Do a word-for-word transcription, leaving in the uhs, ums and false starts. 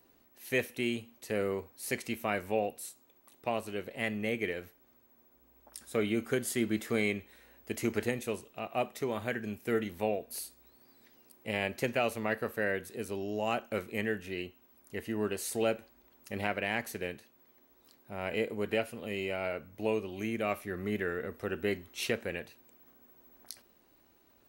fifty to sixty-five volts, positive and negative. So you could see between the two potentials uh, up to one hundred thirty volts. And ten thousand microfarads is a lot of energy. If you were to slip and have an accident, uh, it would definitely uh, blow the lead off your meter or put a big chip in it.